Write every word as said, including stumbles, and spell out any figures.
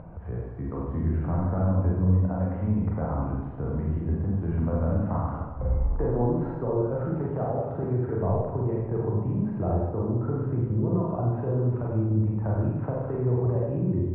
Fest sie soll psychisch krank sein und wird nun in einer Klinik behandelt. Das Mädchen ist inzwischen bei seinem Vater. Der Bund soll öffentliche Aufträge für Bauprojekte und Dienstleistungen künftig nur noch an Firmen vergeben, die Tarifverträge oder ähnlich